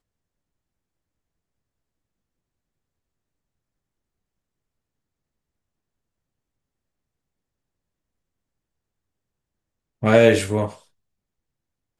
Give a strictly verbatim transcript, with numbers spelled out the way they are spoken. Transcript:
Ouais, je vois.